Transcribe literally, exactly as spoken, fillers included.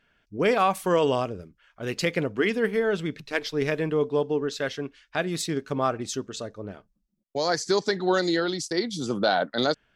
Way off for a lot of them. Are they taking a breather here as we potentially head into a global recession? How do you see the commodity supercycle now? Well, I still think we're in the early stages of that. Unless